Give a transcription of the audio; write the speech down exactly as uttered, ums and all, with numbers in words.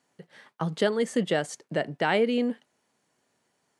I'll gently suggest that dieting